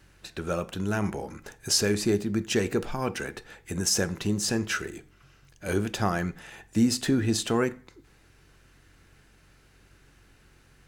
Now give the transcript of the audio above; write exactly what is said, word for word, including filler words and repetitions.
developed in Lambourn, associated with Jacob Hardred in the seventeenth century. Over time, these two historic